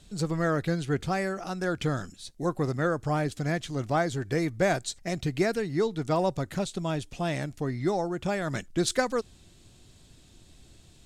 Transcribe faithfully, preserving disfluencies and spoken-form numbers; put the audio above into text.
of Americans retire on their terms. Work with Ameriprise financial advisor Dave Betts, and together you'll develop a customized plan for your retirement. Discover